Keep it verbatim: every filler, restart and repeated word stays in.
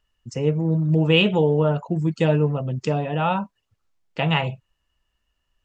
Mình sẽ mua, mua vé vô ờ, khu vui chơi luôn và mình chơi ở đó cả ngày.